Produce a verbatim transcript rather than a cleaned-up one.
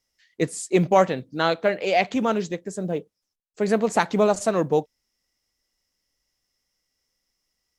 It's important না, কারণ এই একই মানুষ দেখতেছেন ভাই, ফর এক্সাম্পল সাকিব আল হাসান ওর বউ